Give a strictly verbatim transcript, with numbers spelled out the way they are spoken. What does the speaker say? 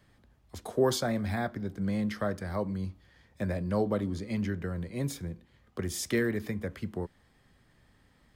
Of course, I am happy that the man tried to help me and that nobody was injured during the incident, but it's scary to think that people